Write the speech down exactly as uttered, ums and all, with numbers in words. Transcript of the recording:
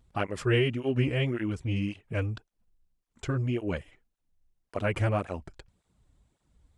I'm afraid you will be angry with me and turn me away, but I cannot help it.